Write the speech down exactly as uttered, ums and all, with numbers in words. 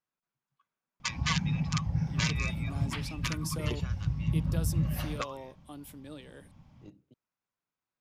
you could recognize or something, so it doesn't feel unfamiliar.